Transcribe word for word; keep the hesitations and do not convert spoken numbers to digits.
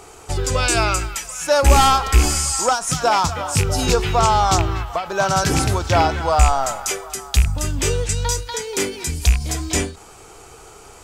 Sewa, Rasta, Steve Far, Babylon and the Soldier War.